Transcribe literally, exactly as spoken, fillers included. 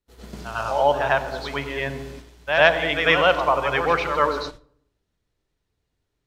uh, all that happened this weekend. That being, they left, by the way, they worshiped over